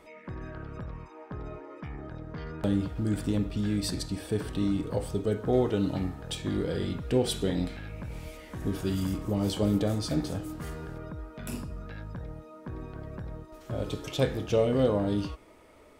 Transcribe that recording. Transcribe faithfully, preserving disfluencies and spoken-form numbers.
I moved the M P U sixty fifty off the breadboard and onto a door spring with the wires running down the centre. Uh, to protect the gyro, I